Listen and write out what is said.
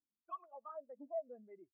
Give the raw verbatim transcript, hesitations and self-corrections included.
ก็มึงเอาบ้านไปกูก็เอาเงินไปดิ